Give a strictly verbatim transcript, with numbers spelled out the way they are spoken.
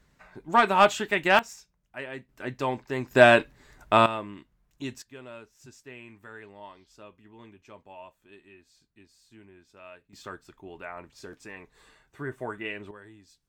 Ride the hot streak, I guess. I, I, I don't think that um, it's going to sustain very long. So be willing to jump off as, as soon as uh, he starts to cool down. If you start seeing three or four games where he's